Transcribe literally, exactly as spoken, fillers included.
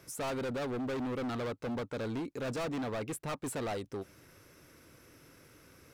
ಸಾವಿರದ ಒಂಬೈನೂರ ನಲವತ್ತೊಂಬತ್ತರಲ್ಲಿ ರಜಾದಿನವಾಗಿ ಸ್ಥಾಪಿಸಲಾಯಿತು.